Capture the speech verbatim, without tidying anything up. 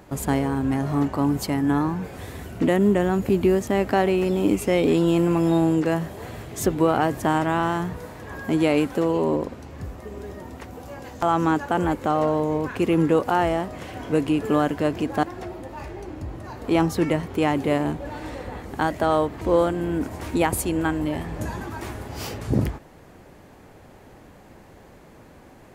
Saya Amel Hong Kong Channel, dan dalam video saya kali ini saya ingin mengunggah sebuah acara, yaitu selamatan atau kirim doa ya bagi keluarga kita yang sudah tiada, ataupun yasinan ya.